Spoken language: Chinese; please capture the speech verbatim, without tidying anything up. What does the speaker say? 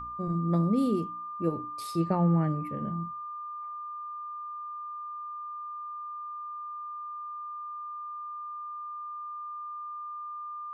嗯，能力有提高吗？你觉得？